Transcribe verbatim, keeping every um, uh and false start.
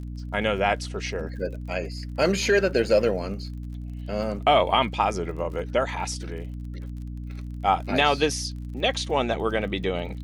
I know that's for sure. Good ice. I'm sure that there's other ones. Um, oh, I'm positive of it. There has to be. Uh, now, this next one that we're going to be doing,